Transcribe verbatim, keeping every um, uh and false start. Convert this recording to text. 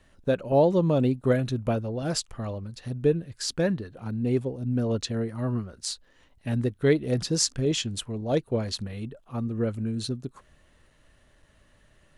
that all the money granted by the last Parliament had been expended on naval and military armaments, and that great anticipations were likewise made on the revenues of the crown.